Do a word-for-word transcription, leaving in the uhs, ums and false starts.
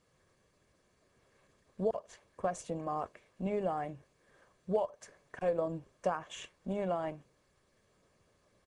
What, question mark, new line. What, colon, dash, new line.